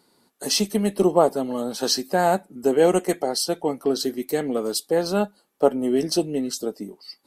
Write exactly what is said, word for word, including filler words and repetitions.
Així que m'he trobat amb la necessitat de veure què passa quan classifiquem la despesa per nivells administratius.